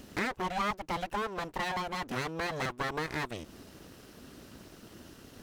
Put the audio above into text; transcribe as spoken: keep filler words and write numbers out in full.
આ ફરિયાદ ટેલિકોમ મંત્રાલયના ધ્યાનમાં લાવવામાં આવી.